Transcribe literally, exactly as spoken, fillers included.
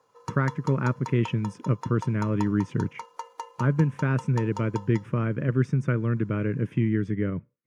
Practical Applications of Personality Research. I've been fascinated by the Big Five ever since I learned about it a few years ago.